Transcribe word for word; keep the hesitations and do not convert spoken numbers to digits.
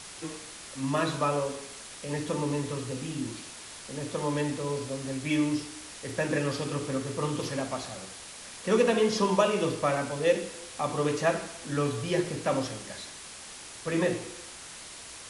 más valor en estos momentos de virus, en estos momentos donde el virus está entre nosotros pero que pronto será pasado. Creo que también son válidos para poder aprovechar los días que estamos en casa. Primero,